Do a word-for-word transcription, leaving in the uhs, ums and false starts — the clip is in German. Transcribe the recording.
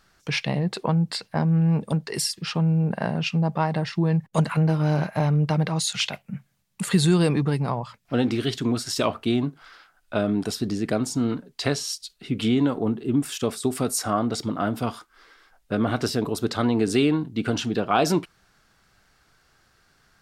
bestellt und, ähm, und ist schon, äh, schon dabei, da Schulen und andere ähm, damit auszustatten. Friseure im Übrigen auch. Und in die Richtung muss es ja auch gehen, ähm, dass wir diese ganzen Test-, Hygiene- und Impfstoff so verzahnen, dass man einfach, äh, man hat das ja in Großbritannien gesehen, die können schon wieder reisen.